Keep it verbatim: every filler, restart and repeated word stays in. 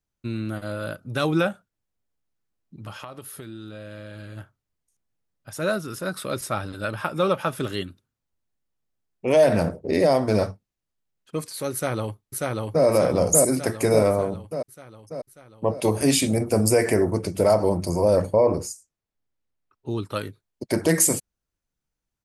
م، آه، دولة بحرف ال آه، أسألك أسألك سؤال سهل ده بح- دولة بحرف الغين. غانا، ايه يا عم ده؟ شفت سؤال سهل أهو، سهل أهو، لا لا سهل لا، أهو، اسئلتك سهل أهو، كده سهل أهو، سهل أهو، سهل أهو. ما بتوحيش ان انت مذاكر وكنت بتلعبها وانت صغير خالص. قول طيب. كنت بتكسب